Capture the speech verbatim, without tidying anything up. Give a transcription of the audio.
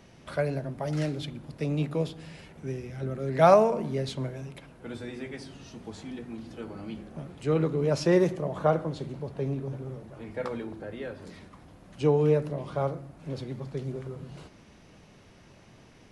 Trabajar en la campaña, en los equipos técnicos de Álvaro Delgado, y a eso me voy a dedicar. Pero se dice que es su posible ministro de Economía. Yo lo que voy a hacer es trabajar con los equipos técnicos de Álvaro Delgado. ¿El cargo le gustaría hacer? Yo voy a trabajar en los equipos técnicos de Álvaro Delgado.